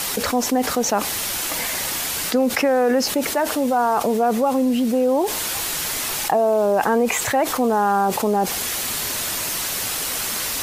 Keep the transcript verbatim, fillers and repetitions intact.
transmettre ça. Donc euh, le spectacle, on va, on va voir une vidéo, euh, un extrait qu'on a, qu'on a